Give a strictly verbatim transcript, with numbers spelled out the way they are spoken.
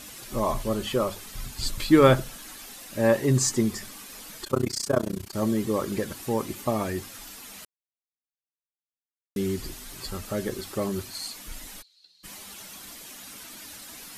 Oh, what a shot. It's pure uh, instinct. twenty-seven. Tell me go out and get to forty-five. Need, so if I get this bonus.